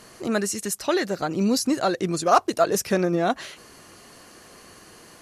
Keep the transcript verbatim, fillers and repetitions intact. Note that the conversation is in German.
Ich meine, das ist das Tolle daran. Ich muss nicht alle, ich muss überhaupt nicht alles können, ja.